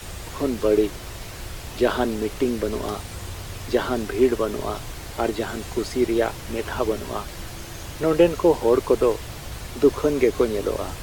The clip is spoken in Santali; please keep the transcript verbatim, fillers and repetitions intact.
ᱠᱷᱚᱱ ᱵᱟᱹᱲᱤᱡ ᱡᱟᱦᱟᱱ ᱢᱤᱴᱤᱝ ᱵᱟᱹᱱᱩᱜᱼᱟ, ᱡᱟᱦᱟᱱ ᱵᱷᱤᱲ ᱵᱟᱹᱱᱩᱜᱼᱟ ᱟᱨ ᱡᱟᱦᱟᱱ ᱠᱩᱥᱤ ᱨᱮᱭᱟᱜ ᱢᱮᱫᱦᱟ ᱵᱟᱹᱱᱩᱜᱼᱟ, ᱱᱚᱸᱰᱮᱱ ᱠᱚ ᱦᱚᱲ ᱠᱚᱫᱚ ᱫᱩᱠᱷᱟᱹᱱ ᱜᱮᱠᱚ ᱧᱮᱞᱚᱜᱼᱟ।